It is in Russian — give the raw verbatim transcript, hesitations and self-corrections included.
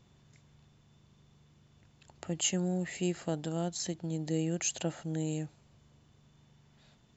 почему фифа двадцать не дают штрафные